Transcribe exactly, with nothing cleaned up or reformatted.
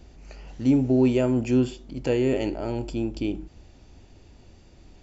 Lim Bo Yam Jules Itier and Ang Hin Kee